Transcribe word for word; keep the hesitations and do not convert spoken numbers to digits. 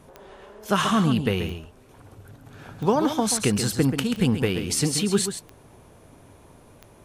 The honey bee. Ron Hoskins has been keeping bees since he was